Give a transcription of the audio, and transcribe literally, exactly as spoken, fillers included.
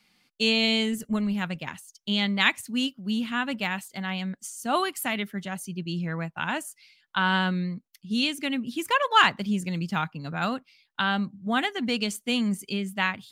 is when we have a guest. And next week we have a guest, and I am so excited for Jesse to be here with us. Um, he is going to be, he's got a lot that he's going to be talking about. Um, one of the biggest things is that